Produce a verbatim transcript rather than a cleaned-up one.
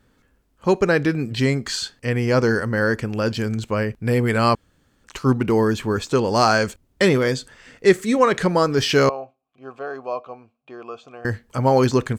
Hoping I didn't jinx any other American legends by naming off troubadours who are still alive. Anyways, if you want to come on the show, you're very welcome, dear listener. I'm always looking